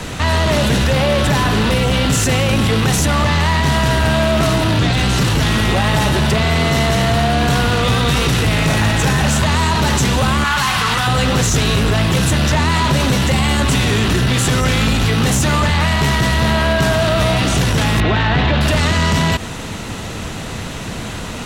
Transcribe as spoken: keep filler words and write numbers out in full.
And every day driving me insane, you mess around, when I go down. I try to stop, but you are like a rolling machine that keeps on driving me down to misery. You mess around, when I go down.